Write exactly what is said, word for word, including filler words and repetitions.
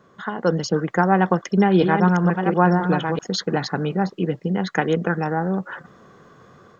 donde se ubicaba la cocina, llegaban amortiguadas las voces que las amigas y vecinas que habían trasladado